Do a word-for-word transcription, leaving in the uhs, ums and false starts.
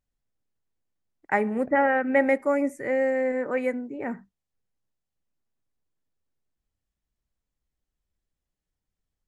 Hay muchas meme coins eh, hoy en día.